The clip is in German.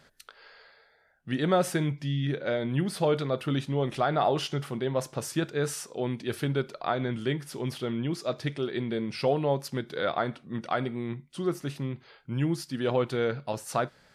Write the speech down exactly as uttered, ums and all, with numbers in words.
Wie immer sind die äh, News heute natürlich nur ein kleiner Ausschnitt von dem, was passiert ist, und ihr findet einen Link zu unserem Newsartikel in den Shownotes mit, äh, ein, mit einigen zusätzlichen News, die wir heute aus Zeit